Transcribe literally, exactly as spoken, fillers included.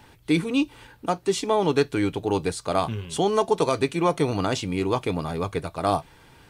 っていうふうになってしまうのでというところですから、うん、そんなことができるわけもないし見えるわけもないわけだから、